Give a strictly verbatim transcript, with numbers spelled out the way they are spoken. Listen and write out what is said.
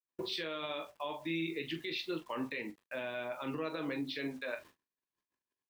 Uh, of the educational content, uh, Anuradha mentioned uh,